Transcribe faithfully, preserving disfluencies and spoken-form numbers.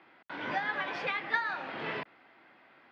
Go, Malaysia, go!